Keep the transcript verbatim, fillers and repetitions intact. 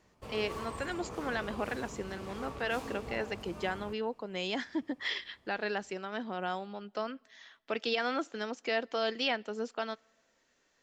Eh, no tenemos como la mejor relación del mundo, pero creo que desde que ya no vivo con ella, la relación ha mejorado un montón, porque ya no nos tenemos que ver todo el día. Entonces, cuando